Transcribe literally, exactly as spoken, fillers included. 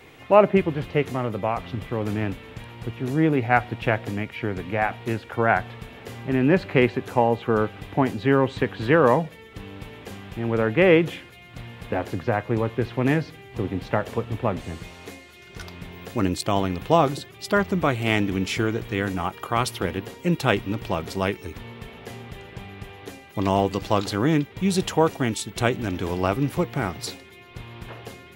A lot of people just take them out of the box and throw them in, but you really have to check and make sure the gap is correct. And in this case it calls for zero point zero six zero, and with our gauge, that's exactly what this one is, so we can start putting the plugs in. When installing the plugs, start them by hand to ensure that they are not cross-threaded, and tighten the plugs lightly. When all of the plugs are in, use a torque wrench to tighten them to eleven foot-pounds.